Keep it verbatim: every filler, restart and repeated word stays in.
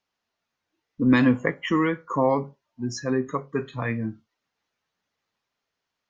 The manufacturer called this helicopter Tiger.